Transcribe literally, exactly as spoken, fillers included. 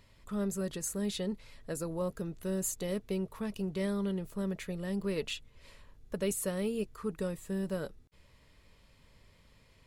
Crimes legislation as a welcome first step in cracking down on inflammatory language, but they say it could go further.